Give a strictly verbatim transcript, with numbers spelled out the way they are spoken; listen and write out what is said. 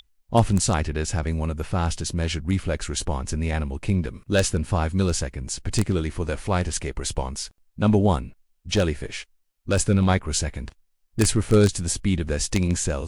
often cited as having one of the fastest measured reflex response in the animal kingdom, less than five milliseconds, particularly for their flight escape response. Number one. Jellyfish. Less than a microsecond. This refers to the speed of their stinging cells